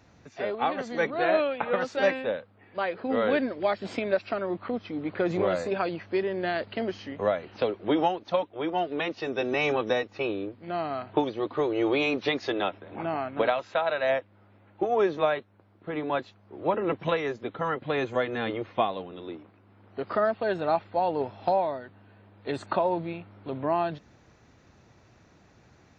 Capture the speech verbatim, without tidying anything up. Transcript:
So hey, I respect real, that. You know I respect that. Like, who right. wouldn't watch a team that's trying to recruit you because you right. want to see how you fit in that chemistry? Right. So we won't talk. We won't mention the name of that team. Nah. Who's recruiting you? We ain't jinxing nothing. Nah. nah. But outside of that, who is like pretty much? What are the players, the current players right now you follow in the league? The current players that I follow hard is Kobe, LeBron.